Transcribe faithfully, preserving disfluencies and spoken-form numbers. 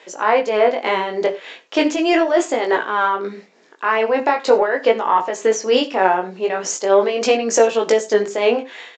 as I did, and continue to listen. Um, I went back to work in the office this week, um, you know, still maintaining social distancing.